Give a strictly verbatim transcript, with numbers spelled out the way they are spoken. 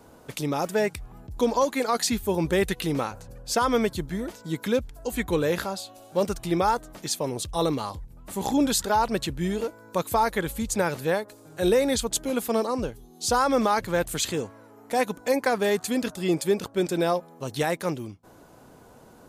De Klimaatweek? Kom ook in actie voor een beter klimaat. Samen met je buurt, je club of je collega's. Want het klimaat is van ons allemaal. Vergroen de straat met je buren, pak vaker de fiets naar het werk en leen eens wat spullen van een ander. Samen maken we het verschil. Kijk op n k w twintig drieëntwintig punt n l wat jij kan doen.